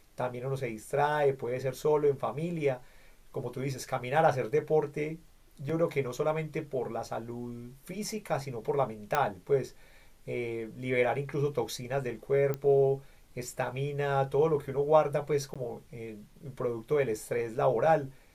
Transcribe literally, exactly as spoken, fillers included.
también uno se distrae, puede ser solo, en familia, como tú dices, caminar, hacer deporte, yo creo que no solamente por la salud física, sino por la mental, pues eh, liberar incluso toxinas del cuerpo, estamina, todo lo que uno guarda pues como eh, un producto del estrés laboral,